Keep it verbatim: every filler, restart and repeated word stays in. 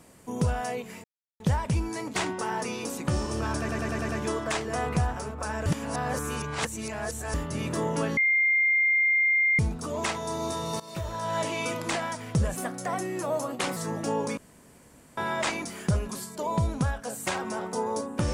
buhay, laging nandiyan pa rin. Siguro nga tayo talaga ang parang asi-asiyasa. Di ko alam ko, kahit na nasaktan mo ang puso ko, ang gustong makasama ko.